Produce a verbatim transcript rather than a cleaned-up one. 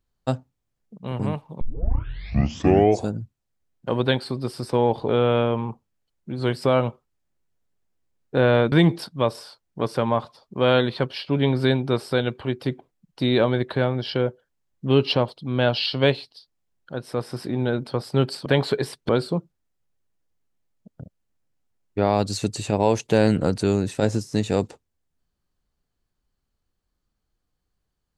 Und Mhm. ja, das So. war, Aber denkst du, das ist auch, ähm, wie soll ich sagen, äh, bringt was, was er macht? Weil ich habe Studien gesehen, dass seine Politik die amerikanische Wirtschaft mehr schwächt, als dass es ihnen etwas nützt. Denkst du, ist, weißt du? ja, das wird sich herausstellen. Also ich weiß jetzt nicht, ob